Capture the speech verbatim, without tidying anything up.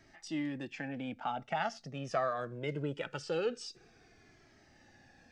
to the Trinity podcast. These are our midweek episodes.